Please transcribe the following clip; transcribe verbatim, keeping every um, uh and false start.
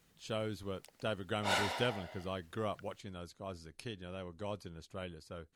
shows what David Graham and Bruce Devlin, because I grew up watching those guys as a kid. You know, they were gods in Australia. So